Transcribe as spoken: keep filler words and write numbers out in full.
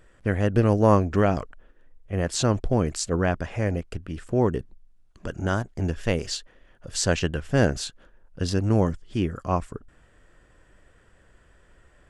There had been a long drought, and at some points the Rappahannock could be forded, but not in the face of such a defense as the North here offered.